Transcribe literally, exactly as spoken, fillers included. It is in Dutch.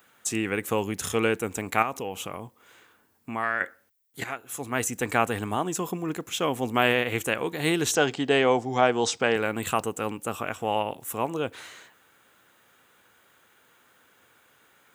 zie, weet ik veel, Ruud Gullit en Ten Kate of zo. Maar ja, volgens mij is die Ten Kate helemaal niet zo'n moeilijke persoon. Volgens mij heeft hij ook een hele sterke ideeën over hoe hij wil spelen. En die gaat dat dan toch echt wel veranderen.